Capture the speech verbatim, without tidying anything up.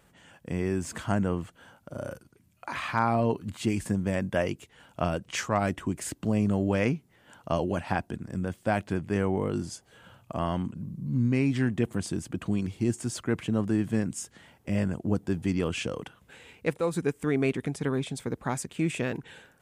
is kind of uh, how Jason Van Dyke uh, tried to explain away uh, what happened, and the fact that there was um, major differences between his description of the events and what the video showed. If those are the three major considerations for the prosecution,